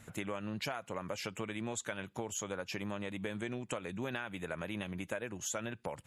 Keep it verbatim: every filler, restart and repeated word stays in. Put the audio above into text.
Lo ha annunciato l'ambasciatore di Mosca nel corso della cerimonia di benvenuto alle due navi della Marina Militare russa nel porto